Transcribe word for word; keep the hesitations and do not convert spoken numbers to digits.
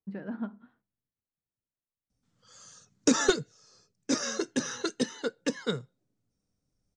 你觉得？